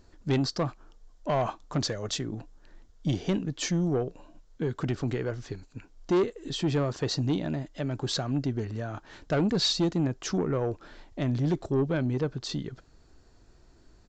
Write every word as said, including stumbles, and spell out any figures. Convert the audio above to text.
Venstre og konservative. I hen ved tyve år øh, kunne det fungere, i hvert fald femten. Det synes jeg var fascinerende, at man kunne samle de vælgere. Der er ingen, der siger, at det er naturlov af en lille gruppe af midterpartier